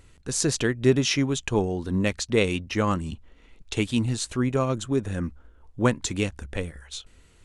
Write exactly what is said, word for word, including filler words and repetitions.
The sister did as she was told, and next day Johnny, taking his three dogs with him, went to get the pears.